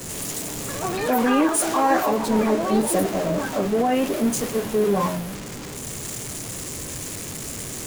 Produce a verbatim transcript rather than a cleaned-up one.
The lamps are ultimately simple: a void and typically long.